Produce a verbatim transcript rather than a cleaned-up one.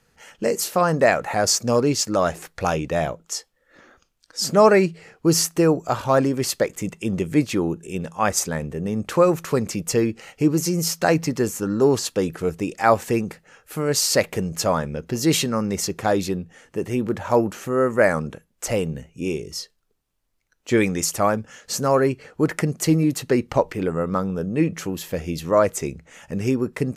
Let's find out how Snorri's life played out. Snorri was still a highly respected individual in Iceland, and in twelve twenty-two he was instated as the law speaker of the Althing for a second time, a position on this occasion that he would hold for around ten years. During this time, Snorri would continue to be popular among the neutrals for his writing, and he would continue